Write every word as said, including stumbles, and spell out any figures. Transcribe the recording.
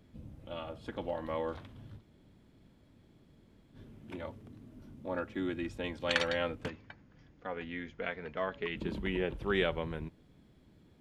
uh, sickle bar mower. You know, one or two of these things laying around that they probably used back in the dark ages. We had three of them, and